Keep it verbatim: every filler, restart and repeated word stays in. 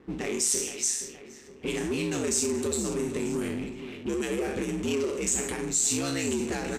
noventa y seis. Era mil novecientos noventa y nueve. Yo me había aprendido esa canción en guitarra